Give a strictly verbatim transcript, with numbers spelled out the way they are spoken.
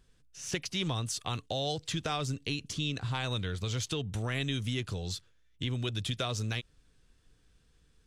sixty months on all two thousand eighteen Highlanders. Those are still brand new vehicles, even with the two thousand nineteen.